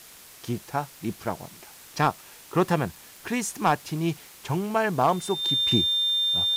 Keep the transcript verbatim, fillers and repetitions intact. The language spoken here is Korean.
기타 리프라고 합니다. 자, 그렇다면 크리스 마틴이 정말 마음속 깊이